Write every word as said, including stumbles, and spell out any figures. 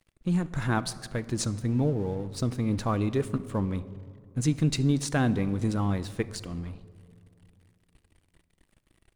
He had perhaps expected something more, or something entirely different from me, as he continued standing with his eyes fixed on me.